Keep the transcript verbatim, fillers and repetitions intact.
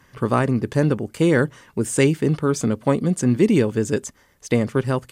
providing dependable care with safe in-person appointments and video visits. Stanford Health